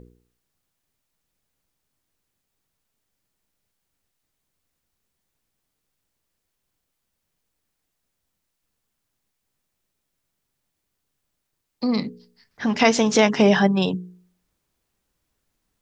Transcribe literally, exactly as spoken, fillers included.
嗯，很开心今天可以和你